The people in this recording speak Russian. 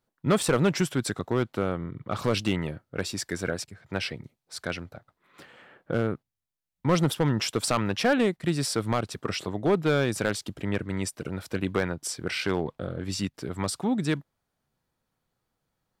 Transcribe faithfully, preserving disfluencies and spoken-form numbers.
Но все равно чувствуется какое-то охлаждение российско-израильских отношений, скажем так. Можно вспомнить, что в самом начале кризиса, в марте прошлого года, израильский премьер-министр Нафтали Беннет совершил визит в Москву, где